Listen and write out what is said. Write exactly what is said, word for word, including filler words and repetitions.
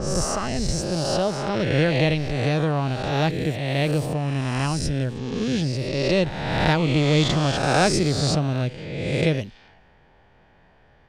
The scientists themselves probably they're getting together on a collective megaphone and announcing their conclusions. If they did, that would be way too much complexity for someone like Gibbon.